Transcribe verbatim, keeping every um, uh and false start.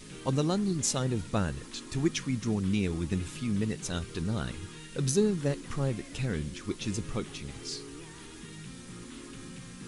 On the London side of Barnet, to which we draw near within a few minutes after nine, observe that private carriage which is approaching us.